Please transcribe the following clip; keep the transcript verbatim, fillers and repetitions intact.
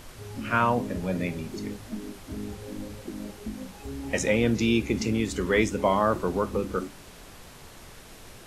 how and when they need to. As A M D continues to raise the bar for workload performance,